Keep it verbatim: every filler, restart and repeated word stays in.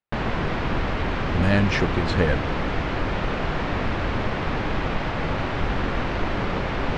The man shook his head.